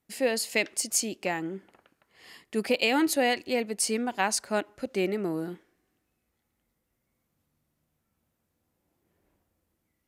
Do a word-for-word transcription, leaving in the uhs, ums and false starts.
udføres fem til ti gange. Du kan eventuelt hjælpe til med rask hånd på denne måde.